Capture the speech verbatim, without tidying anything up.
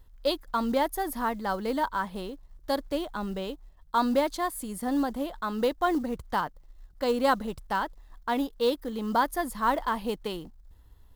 एक आंब्याचं झाड लावलेलं आहे तर ते आंबे आंब्याच्या सीझनमध्ये आंबे पण भेटतात कैऱ्या भेटतात आणि एक लिंबाचं झाड आहे ते